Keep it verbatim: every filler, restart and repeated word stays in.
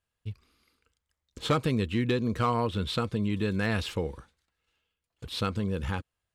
Something that you didn't cause and something you didn't ask for, but something that happened.